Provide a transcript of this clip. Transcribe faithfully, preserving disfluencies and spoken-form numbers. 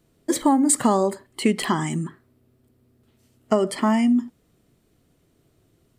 This poem is called To Time. O Time,